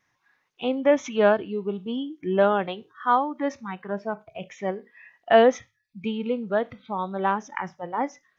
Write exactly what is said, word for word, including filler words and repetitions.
In this year, you will be learning how this Microsoft Excel is dealing with formulas as well as